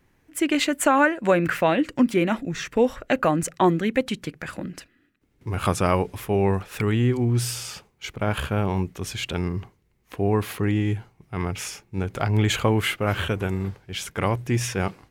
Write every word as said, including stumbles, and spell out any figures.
siebzig ist eine Zahl, die ihm gefällt und je nach Ausspruch eine ganz andere Bedeutung bekommt. Man kann es auch for three aussprechen und das ist dann for free. Wenn man es nicht Englisch aussprechen kann, dann ist es gratis. Ja.